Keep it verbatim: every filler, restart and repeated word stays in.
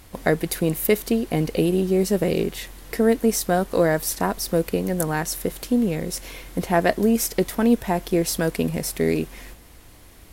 are between fifty and eighty years of age, currently smoke or have stopped smoking in the last fifteen years, and have at least a twenty-pack year smoking history.